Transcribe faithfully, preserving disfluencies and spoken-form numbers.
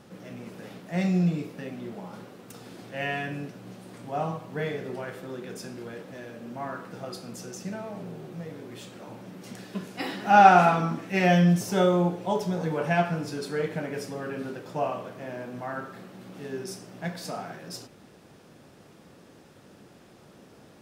anything, anything you want. And, well, Ray, the wife, really gets into it, and Mark, the husband, says, you know, maybe we should go home. um, and so, ultimately, what happens is Ray kind of gets lured into the club, and Mark is excised.